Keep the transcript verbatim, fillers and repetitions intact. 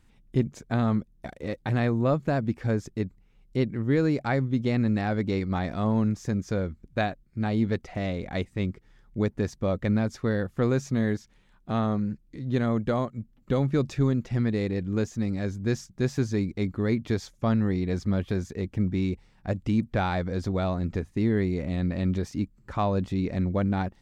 It's um, it, and I love that because it it really I began to navigate my own sense of that naivete, I think, with this book, and that's where for listeners, um, you know, don't don't feel too intimidated listening, as this this is a, a great just fun read as much as it can be a deep dive as well into theory and and just ecology and whatnot.